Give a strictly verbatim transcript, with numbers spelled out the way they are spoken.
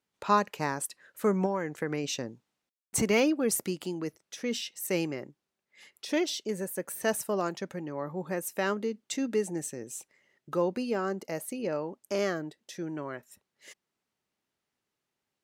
podcast for more information. Today we're speaking with Trish Saman. Trish is a successful entrepreneur who has founded two businesses, Go Beyond S E O and True North.